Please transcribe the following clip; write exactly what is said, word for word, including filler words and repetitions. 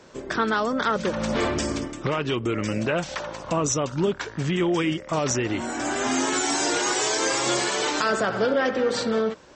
Kanalın adı. Radyo bölümünde Azadlık V O A Azeri. Azadlık Radyosu'nu